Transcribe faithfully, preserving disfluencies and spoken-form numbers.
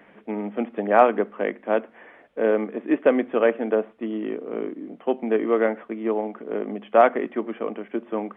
fünfzehn Jahre geprägt hat. Es ist damit zu rechnen, dass die Truppen der Übergangsregierung mit starker äthiopischer Unterstützung